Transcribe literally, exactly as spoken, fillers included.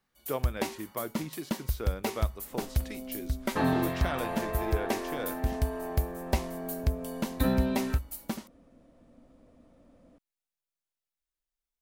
dominated by Peter's concern about the false teachers who were challenging the early church.